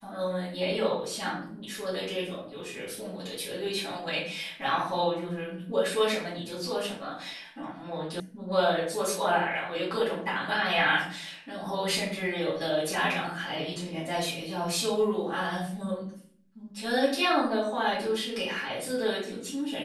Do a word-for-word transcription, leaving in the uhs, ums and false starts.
嗯，也有像你说的这种，就是父母的绝对权威，然后就是我说什么你就做什么，然后就如果做错了，然后又各种打骂呀，然后甚至有的家长还直接在学校羞辱啊，嗯，觉得这样的话就是给孩子的就精神